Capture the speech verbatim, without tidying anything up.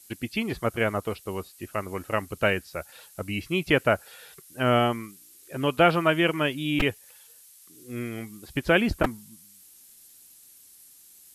джи пи ти, несмотря на то, что вот Стефан Вольфрам пытается объяснить это. Но даже, наверное, и специалистам